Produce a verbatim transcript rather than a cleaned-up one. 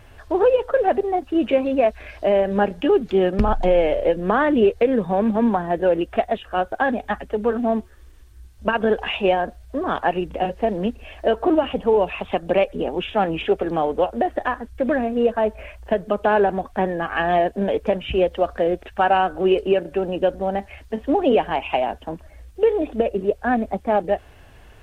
وهي كلها بالنتيجة هي مردود مالي إلهم هم هذول كأشخاص. أنا أعتبرهم بعض الأحيان ما أريد أسمي، كل واحد هو حسب رأيه وشلون يشوف الموضوع، بس أعتبرها هي هاي فد بطالة مقنعة، تمشية وقت فراغ ويردون يقضونه، بس مو هي هاي حياتهم. بالنسبة لي أنا أتابع